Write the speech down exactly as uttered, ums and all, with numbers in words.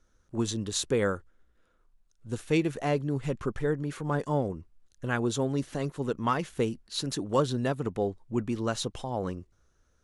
was in despair. The fate of Agnew had prepared me for my own, and I was only thankful that my fate, since it was inevitable, would be less appalling.